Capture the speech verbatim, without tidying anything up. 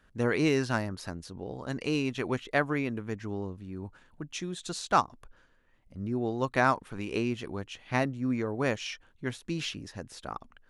There is, I am sensible, an age at which every individual of you would choose to stop, and you will look out for the age at which, had you your wish, your species had stopped.